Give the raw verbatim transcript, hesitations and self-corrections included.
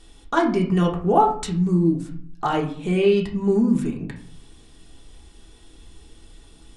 I did not want to move. I hate moving.